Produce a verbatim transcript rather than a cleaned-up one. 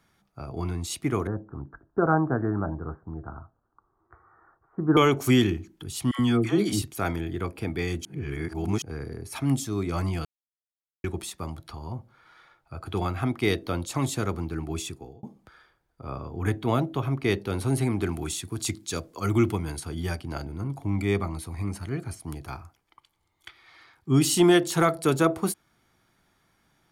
오는 십일월에 좀 특별한 자리를 만들었습니다. 십일월 구일, 또 십육일, 이십삼일 이렇게 매주 삼 주 연이어 일곱 시 반부터 그동안 함께했던 청취자 여러분들을 모시고 오랫동안 또 함께했던 선생님들을 모시고 직접 얼굴 보면서 이야기 나누는 공개 방송 행사를 갖습니다. 의심의 철학저자 포스